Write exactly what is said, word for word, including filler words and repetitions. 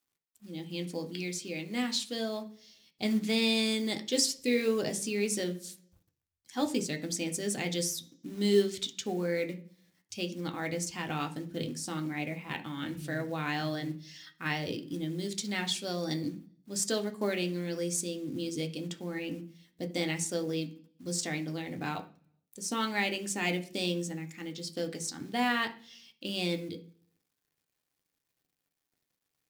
you know, handful of years here in Nashville. And then just through a series of healthy circumstances, I just moved toward taking the artist hat off and putting songwriter hat on for a while. And I, you know, moved to Nashville and was still recording and releasing music and touring. But then I slowly was starting to learn about the songwriting side of things, and I kind of just focused on that. And